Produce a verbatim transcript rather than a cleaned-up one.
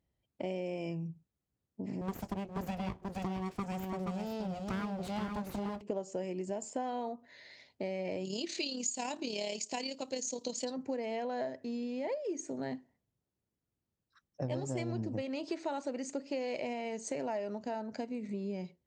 É, você também poderia, poderia fazer isso também, tá? Muito pela sua realização. É, enfim, sabe? É, estaria com a pessoa, torcendo por ela, e é isso, né? É Eu não sei verdade, muito amiga. bem nem o que falar sobre isso, porque, é, sei lá, eu nunca, nunca vivi. É.